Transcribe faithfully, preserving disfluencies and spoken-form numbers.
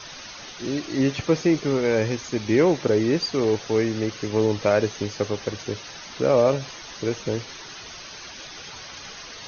E, e tipo assim, tu é, recebeu pra isso ou foi meio que voluntário, assim, só pra aparecer? Da hora, interessante.